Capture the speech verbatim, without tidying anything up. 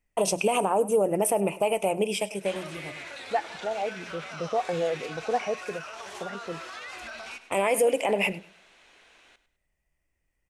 على شكلها العادي ولا مثلا محتاجة تعملي شكل تاني ليها؟ لا شكلها عادي، بس بطاقة باكلها حياتي كده. صباح الفل. انا عايزة اقولك انا بحب.